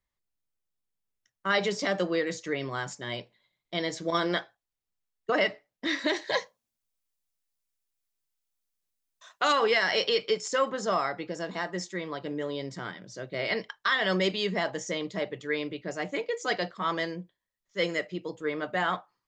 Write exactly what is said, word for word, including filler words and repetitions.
I just had the weirdest dream last night, and it's one. Go ahead. Oh yeah, it, it, it's so bizarre because I've had this dream like a million times. Okay, and I don't know, maybe you've had the same type of dream because I think it's like a common thing that people dream about.